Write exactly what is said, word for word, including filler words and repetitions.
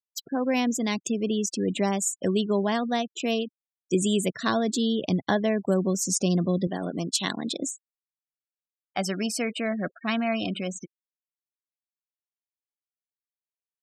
programs and activities to address illegal wildlife trade, disease ecology, and other global sustainable development challenges. As a researcher, her primary interest